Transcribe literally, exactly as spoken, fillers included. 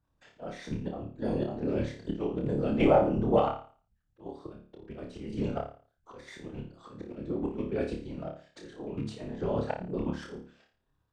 呃是两两两这个有的那个内外温度啊，都和都比较接近了，和室温和这个就温度比较接近了。这时候我们煎的时候才能够熟。